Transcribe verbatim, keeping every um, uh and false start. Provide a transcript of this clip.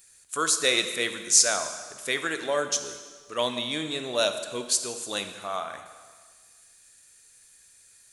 First day it favored the South. It favored it largely, but on the Union left, hope still flamed high.